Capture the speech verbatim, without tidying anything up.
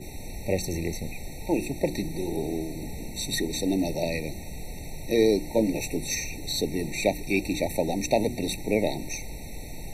para estas eleições? Pois, o Partido Socialista na Madeira, como nós todos sabemos, já, e aqui já falámos, estava preso por Arames.